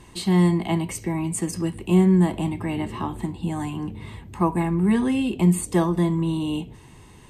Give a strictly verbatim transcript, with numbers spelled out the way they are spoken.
and experiences within the integrative health and healing program really instilled in me